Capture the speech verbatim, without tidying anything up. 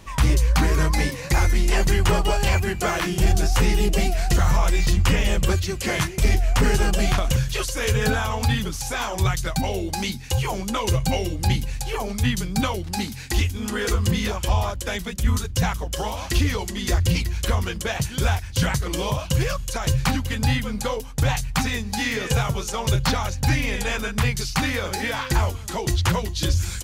Get rid of me. I be everywhere where everybody in the city be. Try hard as you can, but you can't get rid of me. Huh. You say that I don't even sound like the old me. You don't know the old me. You don't even know me. Getting rid of me a hard thing for you to tackle, bro. Kill me, I keep coming back like Dracula. Pimp tight, you can even go back ten years. I was on the charts then, and a nigga still here. I out coach coaches.